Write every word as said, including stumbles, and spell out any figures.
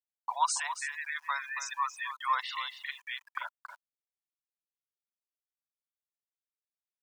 Com certeza ele faz esse roteiro que eu achei perfeito, cara.